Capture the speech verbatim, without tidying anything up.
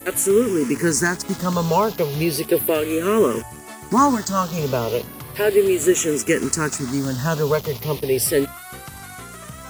Absolutely, because that's become a mark of Music of Foggy Hollow. While we're talking about it, how do musicians get in touch with you and how do record companies send